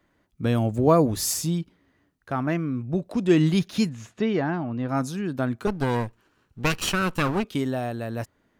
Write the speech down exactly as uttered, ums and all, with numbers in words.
bien, on voit aussi quand même beaucoup de liquidité. Hein? On est rendu dans le cas de Berkshire Hathaway, qui est la, la, la